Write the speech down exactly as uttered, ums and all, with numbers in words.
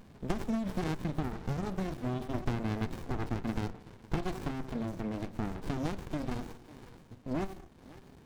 This leaves the option to all of these rules and dynamics that we're talking about. We just start to use the music form. So let's do that. Let's